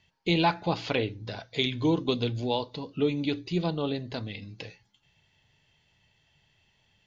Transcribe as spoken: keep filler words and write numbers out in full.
E l'acqua fredda e il gorgo del vuoto lo inghiottivano lentamente.